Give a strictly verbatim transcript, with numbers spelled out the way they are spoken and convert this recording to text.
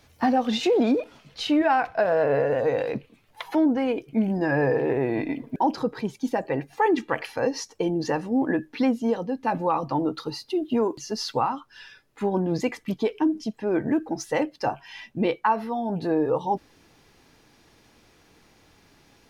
Alors Julie, tu as euh, fondé une euh, entreprise qui s'appelle French Breakfast et nous avons le plaisir de t'avoir dans notre studio ce soir pour nous expliquer un petit peu le concept. Mais avant de rentrer